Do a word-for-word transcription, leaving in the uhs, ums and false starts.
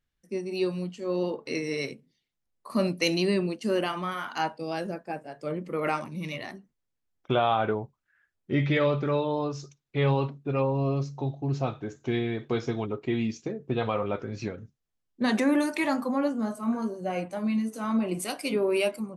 que dio mucho eh, contenido y mucho drama a toda esa casa, a todo el programa en general. Claro. ¿Y qué otros, qué otros concursantes te, pues según lo que viste, te llamaron la atención? No, yo vi los que eran como los más famosos. Ahí también estaba Melissa, que yo veía que